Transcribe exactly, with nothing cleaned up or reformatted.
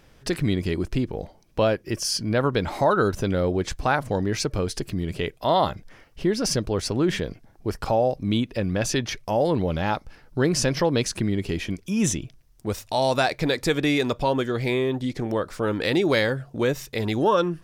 to communicate with people. But it's never been harder to know which platform you're supposed to communicate on. Here's a simpler solution. With call, meet, and message all in one app, RingCentral makes communication easy. With all that connectivity in the palm of your hand, you can work from anywhere with anyone.